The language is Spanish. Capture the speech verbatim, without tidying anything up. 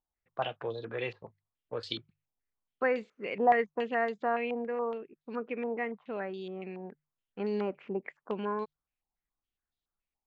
para poder ver eso, ¿o sí? Pues, eh, la vez pasada estaba viendo, como que me enganchó ahí en en Netflix, como